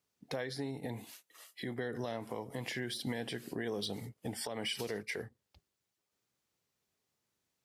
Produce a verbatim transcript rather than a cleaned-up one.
Diesney and Hubert Lampo introduced magic realism in Flemish literature.